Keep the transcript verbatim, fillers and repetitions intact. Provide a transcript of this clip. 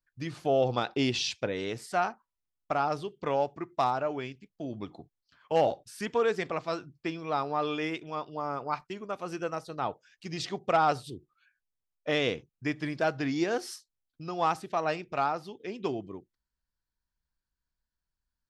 de forma expressa, prazo próprio para o ente público. Ó, se, por exemplo, ela faz, tem lá uma lei, uma, uma, um artigo na Fazenda Nacional que diz que o prazo é de trinta dias, não há se falar em prazo em dobro.